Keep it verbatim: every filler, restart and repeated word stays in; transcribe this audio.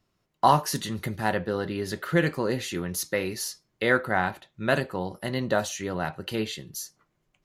Oxygen compatibility is a critical issue in space, aircraft, medical, and industrial applications.